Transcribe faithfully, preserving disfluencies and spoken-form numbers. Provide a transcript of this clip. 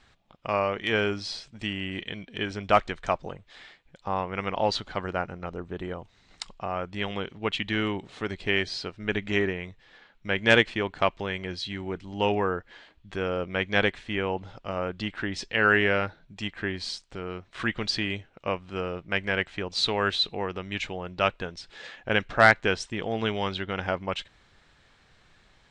uh, is the in, is inductive coupling, um, and I'm going to also cover that in another video. Uh, the only what you do for the case of mitigating magnetic field coupling is you would lower the magnetic field, uh, decrease area, decrease the frequency of the magnetic field source or the mutual inductance. And in practice, the only ones you're going to have much